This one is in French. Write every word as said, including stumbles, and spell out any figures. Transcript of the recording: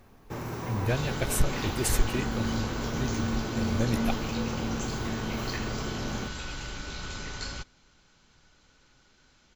Une dernière personne est décédée dans une légume dans le même état.